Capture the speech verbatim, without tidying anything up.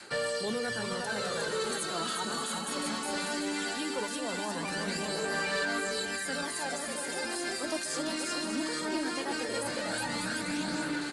物語のタイトルはいつかは花を咲かせる。優子の木はどうなんだろうね。それはそうです。私に物語を手がけてください。